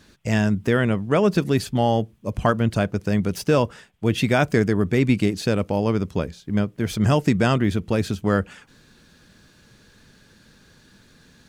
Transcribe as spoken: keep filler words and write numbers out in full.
And they're in a relatively small apartment type of thing. But still, when she got there, there were baby gates set up all over the place. You know, there's some healthy boundaries of places where